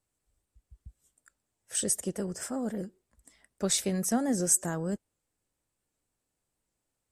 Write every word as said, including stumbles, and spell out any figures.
"Wszystkie te utwory poświęcone zostały